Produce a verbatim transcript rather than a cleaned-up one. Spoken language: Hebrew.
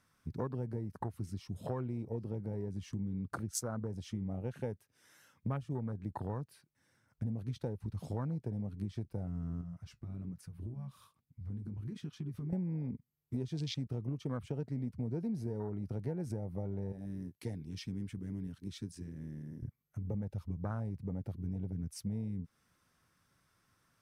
עוד רגע יתקוף איזשהו חולי, עוד רגע יהיה איזשהו מין קריסה באיזושהי מערכת, משהו עומד לקרות. אני מרגיש את העייפות הכרונית, אני מרגיש את ההשפעה על המצב רוח, ואני גם מרגיש שלפעמים יש איזושהי התרגלות שמאפשרת לי להתמודד עם זה, או להתרגל לזה, אבל כן, יש ימים שבהם אני ארגיש את זה במתח בבית, במתח ביני לבין עצמי.